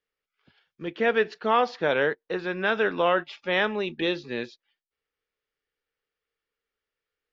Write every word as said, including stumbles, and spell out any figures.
McKevitt's Cost Cutter is another large family business